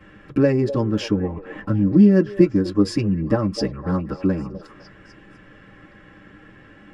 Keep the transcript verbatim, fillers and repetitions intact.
blazed on the shore, and weird figures were seen dancing around the flames.